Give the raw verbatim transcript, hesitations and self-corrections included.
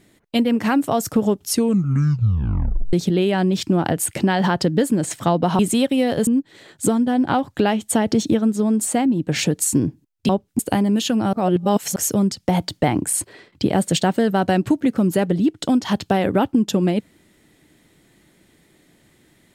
In dem Kampf aus Korruption lügen sich Lea nicht nur als knallharte Businessfrau behaupten, die Serie ist, sondern auch gleichzeitig ihren Sohn Sammy beschützen. Die Hauptrolle ist eine Mischung aus Goldbox und Bad Banks. Die erste Staffel war beim Publikum sehr beliebt und hat bei Rotten Tomatoes